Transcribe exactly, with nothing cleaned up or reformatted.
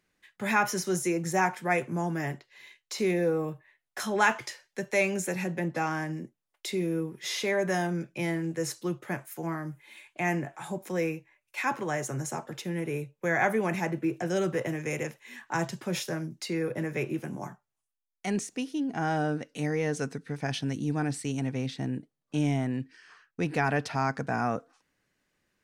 Perhaps this was the exact right moment to collect the things that had been done, to share them in this blueprint form, and hopefully capitalize on this opportunity where everyone had to be a little bit innovative uh, to push them to innovate even more. And speaking of areas of the profession that you want to see innovation in, we got to talk about